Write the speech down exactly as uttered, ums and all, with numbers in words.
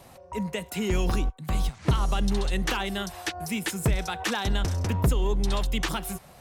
In der Theorie, in welcher? Aber nur in deiner, siehst du selber kleiner, bezogen auf die Praxis.